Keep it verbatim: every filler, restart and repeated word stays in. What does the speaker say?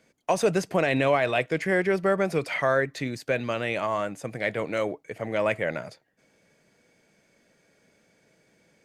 Also, at this point, I know I like the Trader Joe's bourbon, so it's hard to spend money on something I don't know if I'm going to like it or not.